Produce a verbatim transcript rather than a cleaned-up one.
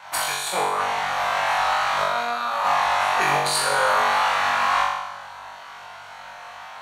which is so great. It was uh,